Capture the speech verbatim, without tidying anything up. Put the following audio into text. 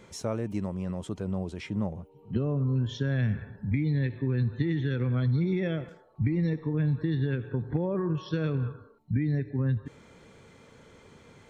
sale din o mie nouă sute nouăzeci și nouă. Domnul să binecuvânteze România, binecuvânteze poporul său, binecuvânteze